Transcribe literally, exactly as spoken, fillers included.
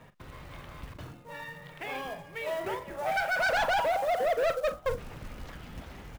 Hey, oh, me! Oh,